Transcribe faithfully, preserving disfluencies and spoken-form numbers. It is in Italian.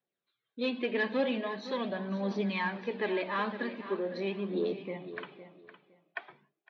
Gli integratori non sono dannosi neanche per le altre tipologie di diete.